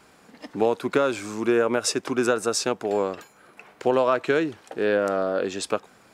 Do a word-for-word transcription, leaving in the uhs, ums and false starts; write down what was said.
Bon, en tout cas, je voulais remercier tous les Alsaciens pour, pour leur accueil et, euh, et j'espère